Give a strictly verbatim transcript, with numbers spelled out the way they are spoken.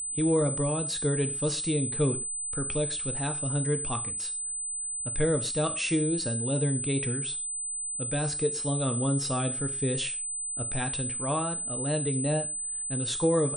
He wore a broad-skirted fustian coat, perplexed with half a hundred pockets, a pair of stout shoes and leathern gaiters, a basket slung on one side for fish, a patent rod, a landing net, and a score of